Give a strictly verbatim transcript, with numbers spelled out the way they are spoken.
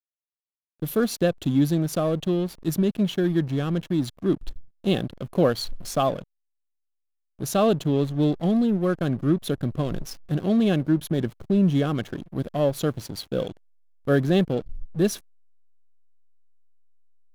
The first step to using the solid tools is making sure your geometry is grouped and, of course, a solid. The solid tools will only work on groups or components, and only on groups made of clean geometry with all surfaces filled. For example, this